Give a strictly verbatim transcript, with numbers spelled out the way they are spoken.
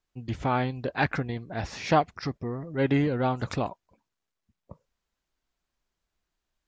Define the acronym as Sharp Trooper Ready Around the Clock.